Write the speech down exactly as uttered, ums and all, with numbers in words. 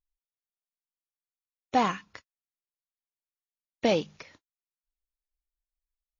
back, bake.